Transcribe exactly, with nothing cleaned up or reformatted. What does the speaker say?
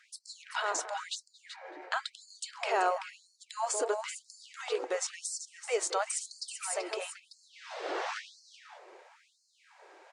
passport, and Cal, boss of a trading business based out in Helsinki.